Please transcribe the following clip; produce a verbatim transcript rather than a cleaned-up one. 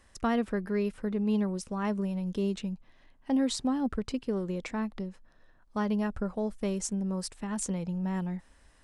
In spite of her grief, her demeanor was lively and engaging, and her smile particularly attractive, lighting up her whole face in the most fascinating manner.